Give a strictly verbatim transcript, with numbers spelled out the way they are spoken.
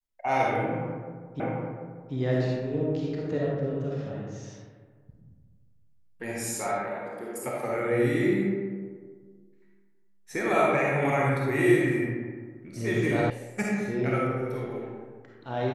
E, e adivinha o que que o terapeuta faz? Pensar, cara. Pelo que você tá falando aí, sei lá, pega pra morar junto com ele. Não sei, porque Exato. Você, cara, eu tô. aí